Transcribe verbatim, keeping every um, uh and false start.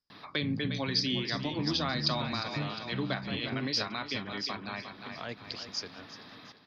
เป็นเป็น policy ครับเพราะคุณผู้ชายจองมาในในรูปแบบนี้มันไม่สามารถเปลี่ยนเป็น refund ได้ครับ